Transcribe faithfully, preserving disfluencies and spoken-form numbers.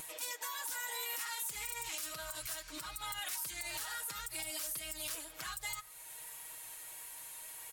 Как мама Россия, правда?